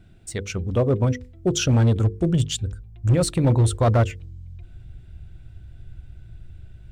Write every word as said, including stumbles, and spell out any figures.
przebudowy bądź utrzymanie dróg publicznych. Wnioski mogą składać